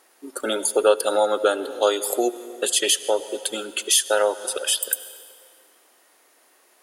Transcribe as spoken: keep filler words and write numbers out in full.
می‌کنیم خدا تمام بنده‌های خوب و چشم پاک رو تو این کشور گذاشته.